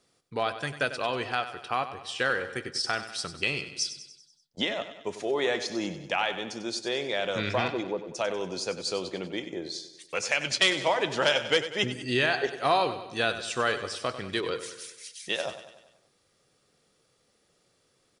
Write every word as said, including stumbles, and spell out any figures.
Well, I think that's all we have for topics. Sherry, I think it's time for some games. Yeah, before we actually dive into this thing, at uh, mm-hmm. probably what the title of this episode is going to be is let's have a James Harden draft, baby. Yeah. Oh, yeah, that's right. Let's fucking do it. Yeah.